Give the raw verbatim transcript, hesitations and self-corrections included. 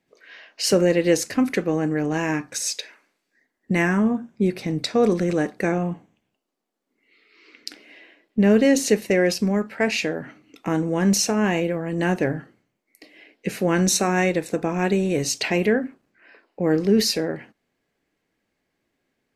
so that it is comfortable and relaxed. Now you can totally let go. Notice if there is more pressure on one side or another. If one side of the body is tighter or looser.